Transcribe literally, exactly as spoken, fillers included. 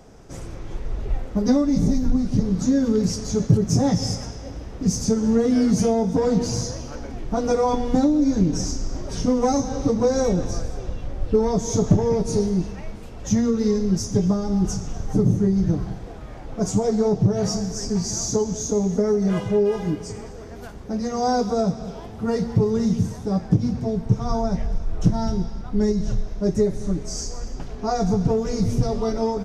And the only thing we can do is to protest, is to raise our voice. And there are millions throughout the world who are supporting Julian's demand for freedom. That's why your presence is so, so very important. And you know, I have a great belief that people power can make a difference. I have a belief that when all